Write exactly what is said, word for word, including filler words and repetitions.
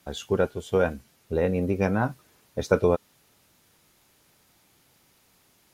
eskuratu zuen lehen indigena Estatu Batuetako